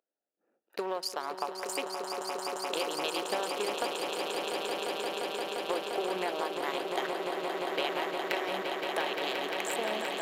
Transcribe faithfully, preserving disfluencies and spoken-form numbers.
Tulossa on kaksi eri meditaatiota. Voit kuunnella näitä peräkkäin tai erikseen.